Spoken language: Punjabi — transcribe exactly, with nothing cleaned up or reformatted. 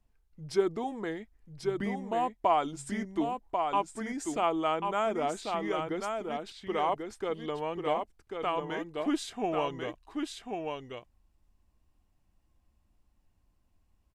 ਜਦੋਂ ਮੈਂ ਬੀਮਾ ਪਾਲਿਸੀ ਤੋਂ ਆਪਣੀ ਸਾਲਾਨਾ ਰਾਸ਼ੀ ਅਗਸਤ ਵਿੱਚ ਪ੍ਰਾਪਤ ਕਰ ਲਵਾਂਗਾ ਤਾਂ ਮੈਂ ਖੁਸ਼ ਹੋਵਾਂਗਾ ਖੁਸ਼ ਹੋਵਾਂਗਾ